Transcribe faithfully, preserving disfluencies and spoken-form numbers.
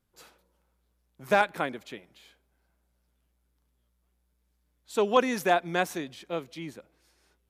That kind of change. So what is that message of Jesus?